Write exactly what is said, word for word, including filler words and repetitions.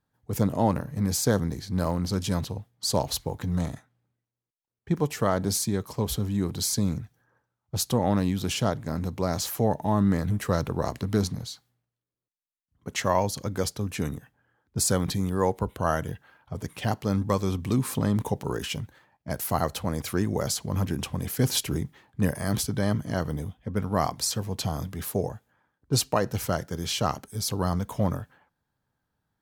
with an owner in his seventies known as a gentle, soft-spoken man. People tried to see a closer view of the scene. A store owner used a shotgun to blast four armed men who tried to rob the business. But Charles Augusto Junior, the seventeen-year-old proprietor of the Kaplan Brothers Blue Flame Corporation at five twenty-three West one hundred twenty-fifth Street near Amsterdam Avenue, had been robbed several times before, despite the fact that his shop is around the corner